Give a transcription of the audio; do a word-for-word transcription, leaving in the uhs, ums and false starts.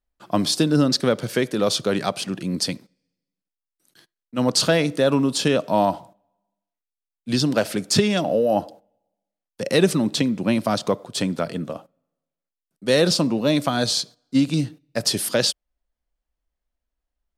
Omstændighederne skal være perfekte, eller også så gør de absolut ingenting. Nummer tre, det er du nødt til at ligesom reflektere over, hvad er det for nogle ting, du rent faktisk godt kunne tænke dig at ændre? Hvad er det, som du rent faktisk ikke er tilfreds